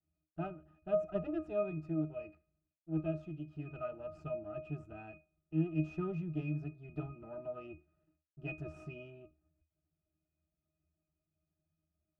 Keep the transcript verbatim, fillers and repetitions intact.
That that's I think that's the other thing too with like with S G D Q that I love so much is that it, it shows you games that you don't normally get to see